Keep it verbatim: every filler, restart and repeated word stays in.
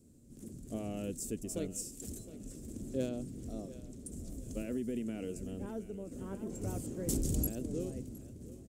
Uh, it's fifty cents. Like, yeah. Oh. But everybody matters, man. That was the most hockey Sprouts crazy.